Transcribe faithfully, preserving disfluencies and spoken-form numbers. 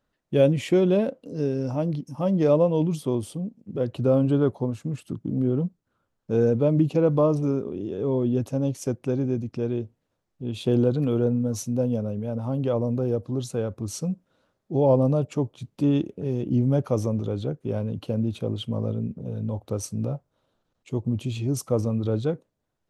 Yani şöyle e, hangi hangi alan olursa olsun belki daha önce de konuşmuştuk bilmiyorum. E, ben bir kere bazı e, o yetenek setleri dedikleri e, şeylerin öğrenilmesinden yanayım. Yani hangi alanda yapılırsa yapılsın o alana çok ciddi e, ivme kazandıracak. Yani kendi çalışmaların e, noktasında çok müthiş hız kazandıracak.